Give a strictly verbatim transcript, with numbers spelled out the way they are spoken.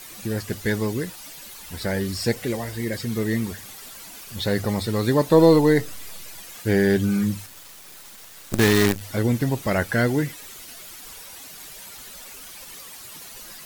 lleva este pedo, güey. O sea, y sé que lo van a seguir haciendo bien, güey. O sea, y como se los digo a todos, güey, eh, de algún tiempo para acá, güey,